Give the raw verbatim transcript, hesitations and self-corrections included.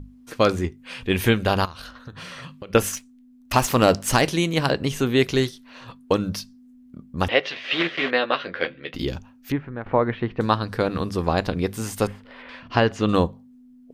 quasi den Film danach. Und das passt von der Zeitlinie halt nicht so wirklich. Und man hätte viel, viel mehr machen können mit ihr. Viel, viel mehr Vorgeschichte machen können und so weiter. Und jetzt ist es das halt so eine